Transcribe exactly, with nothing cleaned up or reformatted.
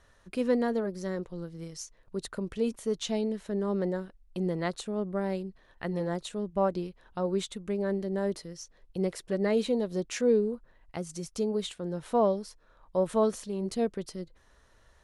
Give another example of this, which completes the chain of phenomena in the natural brain and the natural body I wish to bring under notice in explanation of the true as distinguished from the false or falsely interpreted.